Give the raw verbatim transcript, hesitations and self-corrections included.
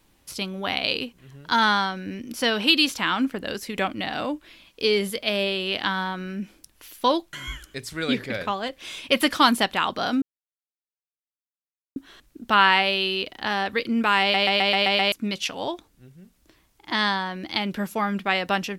way. Mm-hmm. Um, so Hadestown, for those who don't know, is a um, folk. It's really you good. Could call it. It's a concept album by uh, written by Mitchell, mm-hmm. um, and performed by a bunch of